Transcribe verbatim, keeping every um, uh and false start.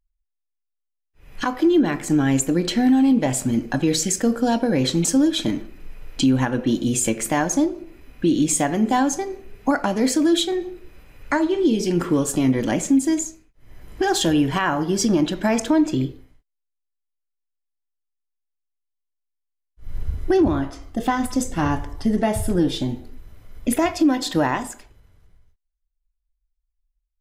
How can you maximize the return on investment of your Cisco collaboration solution? Do you have a B E six thousand, B E seven thousand, or other solution? Are you using Cool Standard licenses? We'll show you how using Enterprise twenty. We want the fastest path to the best solution. Is that too much to ask?